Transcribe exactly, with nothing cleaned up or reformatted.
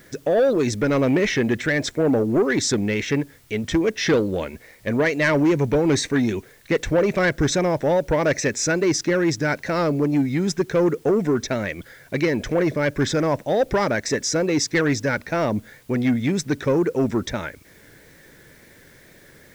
always been on a mission to transform a worrisome nation into a chill one. And right now we have a bonus for you. Get twenty-five percent off all products at Sunday Scaries dot com when you use the code OVERTIME. Again, twenty-five percent off all products at Sunday Scaries dot com when you use the code OVERTIME.